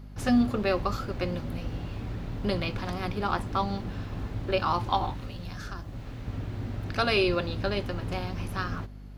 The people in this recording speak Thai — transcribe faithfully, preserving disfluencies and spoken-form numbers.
ซึ่งคุณเบลก็คือเป็นหนึ่งในหนึ่งในพนักงานที่เราอาจจะต้องเลย์ออฟออกอย่างเงี้ยค่ะก็เลยวันนี้ก็เลยจะมาแจ้งให้ทราบ